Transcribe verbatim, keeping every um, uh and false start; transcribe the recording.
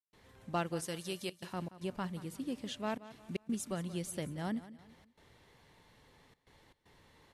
برگزاری یک همایی پهناوری کشور به میزبانی سمنان